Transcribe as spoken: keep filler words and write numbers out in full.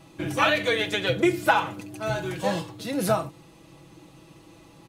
아니 그 저 저 밉상. 하나 둘 셋. 어, 진상.